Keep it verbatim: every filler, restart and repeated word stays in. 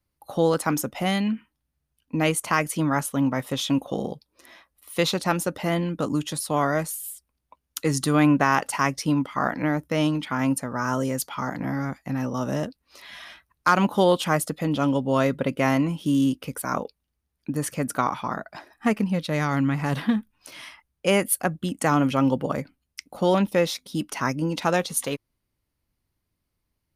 Cole attempts a pin. Nice tag team wrestling by Fish and Cole. Fish attempts a pin, but Luchasaurus is doing that tag team partner thing, trying to rally his partner, and I love it. Adam Cole tries to pin Jungle Boy, but again, he kicks out. This kid's got heart. I can hear J R in my head. It's a beatdown of Jungle Boy. Cole and Fish keep tagging each other to stay